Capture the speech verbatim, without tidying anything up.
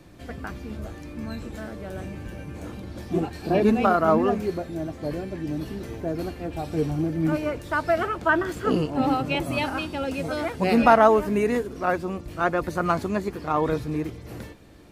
ekspektasi Pak, semua kita jalani. Mungkin Pak Raul lagi enak badan atau gimana sih? Kayaknya kayak capek banget nih. Oh iya, capek karena panasan. Oh, oke, siap nih kalau gitu. Mungkin Pak Raul sendiri langsung ada pesan langsungnya sih ke Kak Aurel sendiri.